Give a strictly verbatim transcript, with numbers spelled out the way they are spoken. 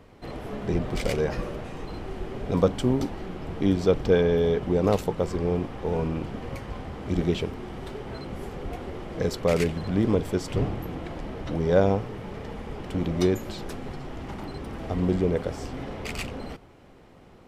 the inputs are there. Number two is that uh, we are now focusing on, on irrigation. As per the Jubilee Manifesto, we are to irrigate a million acres.